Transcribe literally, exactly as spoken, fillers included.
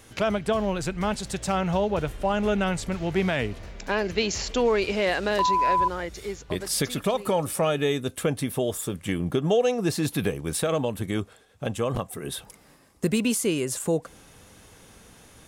Claire McDonald is at Manchester Town Hall where the final announcement will be made. And the story here emerging overnight is... Of it's six o'clock on Friday, the twenty-fourth of June. Good morning, this is Today with Sarah Montague and John Humphreys. The B B C is for...